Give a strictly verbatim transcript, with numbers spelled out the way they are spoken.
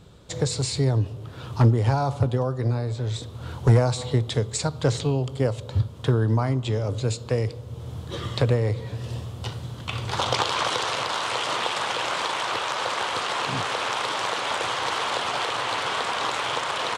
On behalf of the organizers, we ask you to accept this little gift to remind you of this day today.